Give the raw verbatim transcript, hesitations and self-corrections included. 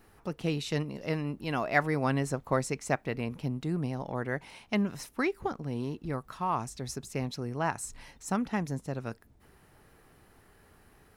application, and you know everyone is of course accepted and can do mail order, and frequently your costs are substantially less. Sometimes instead of a